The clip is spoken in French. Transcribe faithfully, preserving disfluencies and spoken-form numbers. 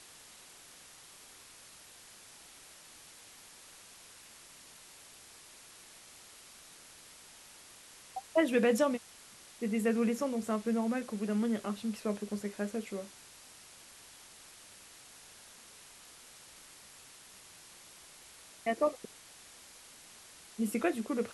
Ouais, je vais pas dire, mais c'est des adolescents, donc c'est un peu normal qu'au bout d'un moment, il y ait un film qui soit un peu consacré à ça, tu vois. Et attends, mais c'est quoi du coup le